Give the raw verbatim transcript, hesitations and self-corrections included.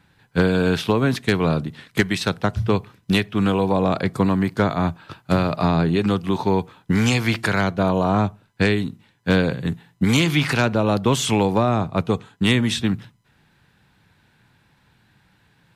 e, slovenskej vlády, keby sa takto netunelovala ekonomika a, a, a jednoducho nevykradala, hej, e, nevykradala doslova, a to nemyslím